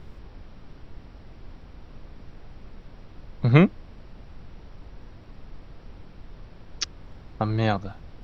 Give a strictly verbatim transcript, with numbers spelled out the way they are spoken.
Mhm. Ah merde.